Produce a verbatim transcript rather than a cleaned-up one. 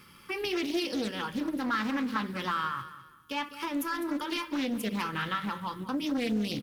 ไม่มีวิธีอื่นเลยเหรอที่มึงจะมาให้มันทันเวลาแก๊ปแคนเซิลมึงก็เรียกวินอยู่แถวนั้นนะแถวหอมก็มีวินนี่